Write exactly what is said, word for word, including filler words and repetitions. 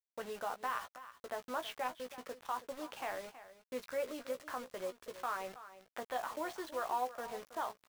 When he got back, with as much scratch as he could possibly carry, he was greatly discomfited to find that the horses were all for himself,